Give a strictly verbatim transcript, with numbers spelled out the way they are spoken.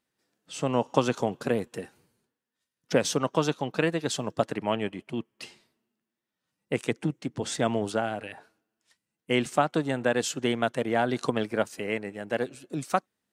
sono cose concrete, cioè sono cose concrete che sono patrimonio di tutti e che tutti possiamo usare. E il fatto di andare su dei materiali come il grafene, di andare, il fatto